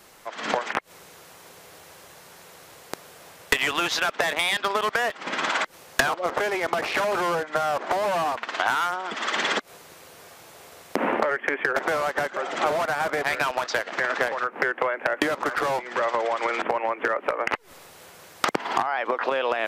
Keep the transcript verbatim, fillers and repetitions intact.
Did you loosen up that hand a little bit? No. I'm feeling in my shoulder and uh, forearm. Ah. Order two zero. I feel like I, I want to have it. Hang on one second. Okay. Corner clear to land taxi. You have control. Bravo one winds one one zero seven. All right, we're clear to land.